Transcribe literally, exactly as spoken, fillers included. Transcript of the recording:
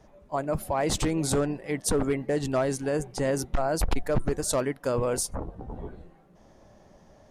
On a five-string Zune, it's a vintage noiseless jazz bass pickup with solid covers.